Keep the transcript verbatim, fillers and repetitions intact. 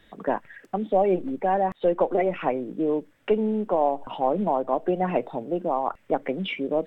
㗎。咁所以而家咧，稅局咧係要經過海外嗰邊咧，係同呢個入境處嗰